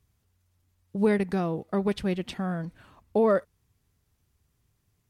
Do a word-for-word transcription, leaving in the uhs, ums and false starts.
where to go or which way to turn, or